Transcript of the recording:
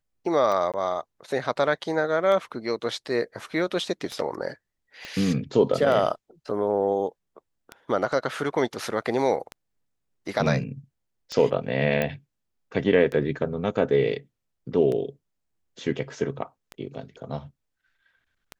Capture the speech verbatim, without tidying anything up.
今は、普通に働きながら副業として、副業としてって言ってたもんね。うん、そうだね。じゃあ、その、まあ、なかなかフルコミットするわけにもいかない。うん、そうだね。限られた時間の中でどう集客するかっていう感じかな。